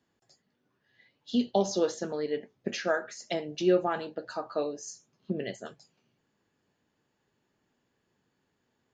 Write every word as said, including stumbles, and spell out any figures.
He also assimilated Petrarch's and Giovanni Boccaccio's humanism.